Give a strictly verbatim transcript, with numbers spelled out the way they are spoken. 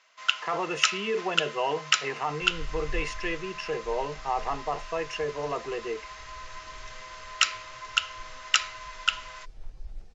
Cafodd y sir weinyddol ei rhannu'n fwrdeistrefi trefol a rhanbarthau trefol a gwledig.